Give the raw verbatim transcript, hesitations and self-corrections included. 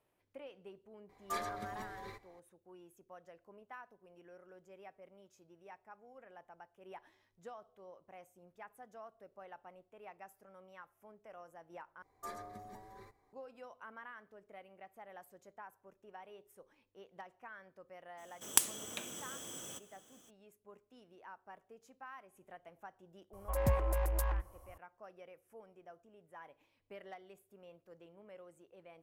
Tre dei punti amaranto su cui si poggia il comitato, quindi l'orologeria Pernici di via Cavour, la tabaccheria Giotto presso in piazza Giotto e poi la panetteria Gastronomia Fonterosa via Goio Amaranto, oltre a ringraziare la società sportiva Arezzo e Dal Canto per la disponibilità, invita tutti gli sportivi a partecipare. Si tratta infatti di un'occasione importante per raccogliere fondi da utilizzare per l'allestimento dei numerosi eventi